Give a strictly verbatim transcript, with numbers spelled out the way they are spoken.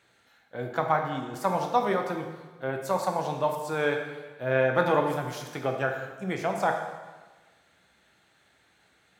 kampanii samorządowej, o tym, co samorządowcy będą robić w najbliższych tygodniach i miesiącach.